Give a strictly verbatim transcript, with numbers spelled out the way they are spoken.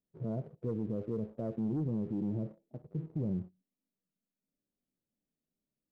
Pfad, der sich aus ihrer zweiten Lesung ergeben hat, akzeptieren.